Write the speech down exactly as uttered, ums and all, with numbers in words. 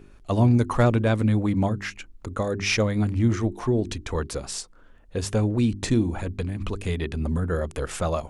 Along the crowded avenue we marched, the guards showing unusual cruelty towards us, as though we too had been implicated in the murder of their fellow.